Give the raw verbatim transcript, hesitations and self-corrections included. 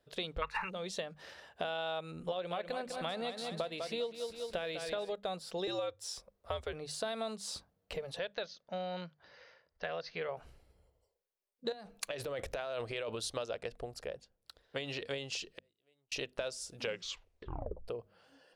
trīs procenti no visiem. Um, Lauri Markanens, Mainieks, Buddy Shields, Tyrese Haliburtons, Lillards, Anthony Simons, Kevins Herters un Taylors Hero. Yeah. Es domāju, ka Tayloram Hero būs mazākais punktu skaits. Viņš, viņš, viņš ir tas jerks. Tu.